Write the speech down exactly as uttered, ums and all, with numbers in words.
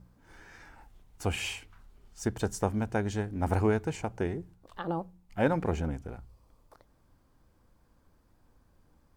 Což si představme tak, že navrhujete šaty. Ano. A jenom pro ženy teda.